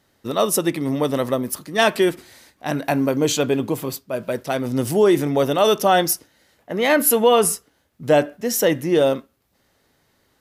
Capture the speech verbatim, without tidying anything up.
There's another tzaddikim even more than Avraham, Yitzchak, and Yaakov, and, and by Moshe Rabbeinu Gufos by, by time of Nevuah, even more than other times. And the answer was that this idea